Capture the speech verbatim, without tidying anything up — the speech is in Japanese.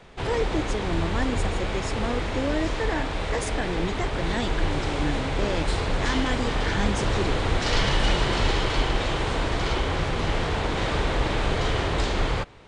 書いた字のままにさせてしまうって言われたら確かに見たくない感情なので、あんまり感じきる。